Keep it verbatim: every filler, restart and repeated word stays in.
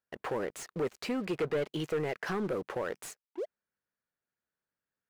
ports with two gigabit Ethernet combo ports.